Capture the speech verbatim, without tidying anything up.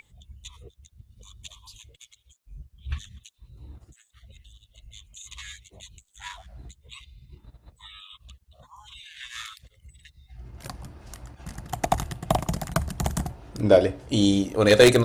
Dale. Y bueno, ya te vi que no